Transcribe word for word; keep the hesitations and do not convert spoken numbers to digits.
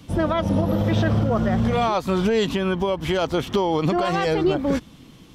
На вас будут пешеходы. Прекрасно, с женщиной пообщаться, что вы, ну, конечно.